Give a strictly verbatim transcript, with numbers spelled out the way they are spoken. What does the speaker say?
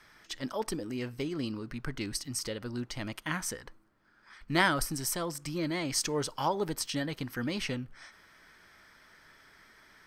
and ultimately a valine would be produced instead of a glutamic acid. Now, since a cell's D N A stores all of its genetic information,